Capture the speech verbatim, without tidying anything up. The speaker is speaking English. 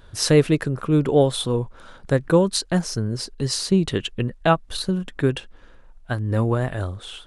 Safely conclude also that God's essence is seated in absolute good and nowhere else.